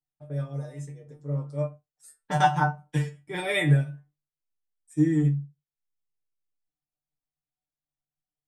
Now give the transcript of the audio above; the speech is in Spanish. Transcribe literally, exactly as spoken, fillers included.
ahora dice que te provocó. Qué bueno. Sí.